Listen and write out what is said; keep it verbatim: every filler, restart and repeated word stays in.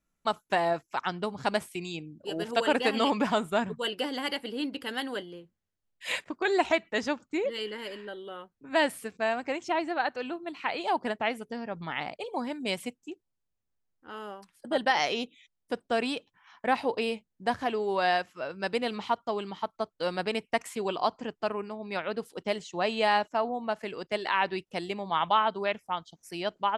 في في عندهم خمس سنين يبقى هو وافتكرت الجهل انهم بيهزروا. هو الجهل هذا في الهند كمان ولا ايه؟ في كل حتة شفتي. لا اله الا الله. بس فما كانتش عايزة بقى تقول لهم الحقيقة، وكانت عايزة تهرب معاه. المهم يا ستي، اه فضل بقى ايه في الطريق. راحوا ايه دخلوا آه، ف- ما بين المحطة والمحطة، ما بين التاكسي والقطر، اضطروا انهم يقعدوا في اوتيل شوية. فهم في الاوتيل قعدوا يتكلموا مع بعض، ويعرفوا عن شخصيات بعض